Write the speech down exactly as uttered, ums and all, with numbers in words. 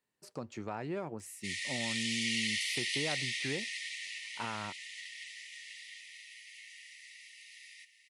Quand tu vas ailleurs aussi, on s'était habitué à